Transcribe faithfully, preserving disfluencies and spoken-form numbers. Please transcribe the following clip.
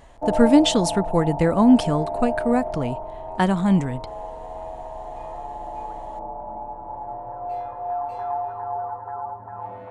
The provincials reported their own killed quite correctly, at a hundred.